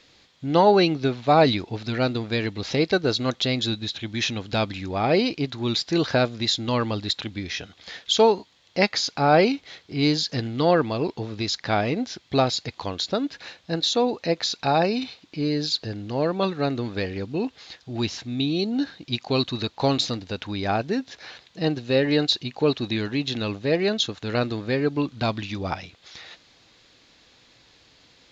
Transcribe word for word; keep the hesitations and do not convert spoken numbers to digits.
Knowing the value of the random variable theta does not change the distribution of Wi. It will still have this normal distribution. So xi is a normal of this kind plus a constant, and so xi is a normal random variable with mean equal to the constant that we added and variance equal to the original variance of the random variable Wi.